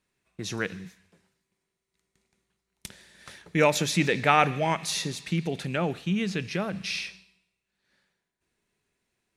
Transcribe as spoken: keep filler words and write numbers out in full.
is written. We also see that God wants his people to know he is a judge.